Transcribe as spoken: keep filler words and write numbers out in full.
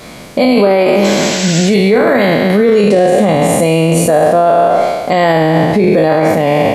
Anyway, urine really does kind of stain stuff up and poop and everything.